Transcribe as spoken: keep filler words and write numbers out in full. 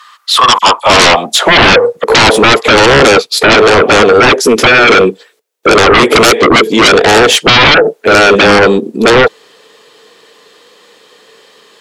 sort of a um, tour across North Carolina, started out down in Lexington, and then I reconnected with you in Asheboro, and um, now